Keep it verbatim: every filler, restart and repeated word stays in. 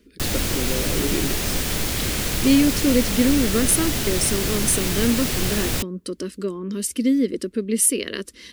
experterna vad är rimligt. Det är ju otroligt grova saker som avsändaren bakom det här kontot Afghan har skrivit och publicerat.